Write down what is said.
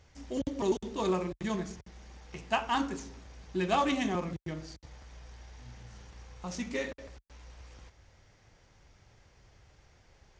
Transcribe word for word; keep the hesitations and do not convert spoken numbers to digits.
un producto de las religiones, está antes, le da origen a las religiones. Así que